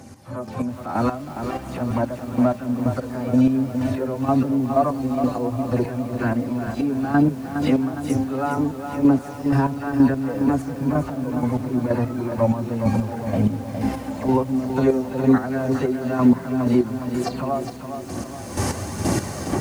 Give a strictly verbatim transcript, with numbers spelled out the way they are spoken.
Ta'ala yang pada kesempatan berkah ini di Ramadan Mubarak yang Allah berikan kita iman, nikmat Islam, nikmat kesehatan dan nikmat kesempatan untuk beribadah di Ramadan yang berkah ini. Allahumma shalli wa sallim ala sayyidina Muhammadin.